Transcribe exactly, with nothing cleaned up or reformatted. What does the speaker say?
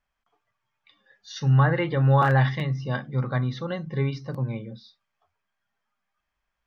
Su madre llamó a la agencia y organizó una entrevista con ellos.